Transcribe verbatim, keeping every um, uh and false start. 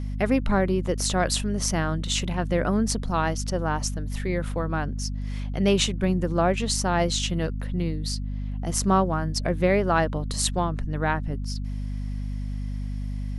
Every party that starts from the Sound should have their own supplies to last them three or four months, and they should bring the largest sized Chinook canoes, as small ones are very liable to swamp in the rapids.